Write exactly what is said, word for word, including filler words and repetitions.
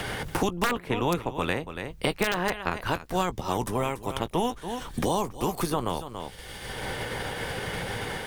Football খেলুৱৈসকলে একেৰাহে আঘাত পোৱাৰ ভাও ধৰাৰ কথাটো বৰ দুখজনক।